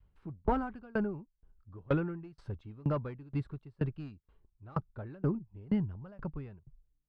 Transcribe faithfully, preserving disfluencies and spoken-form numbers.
Football ఆటగాళ్లను గుహల నుండి సజీవంగా బయటకు తీసుకొచ్చేసరికి నా కళ్ళను నేనే నమ్మలేకపోయాను.